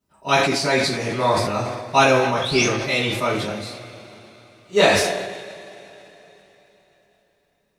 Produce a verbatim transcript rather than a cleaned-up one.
I could say to the headmaster, I don't want my kid on any photos. Yes,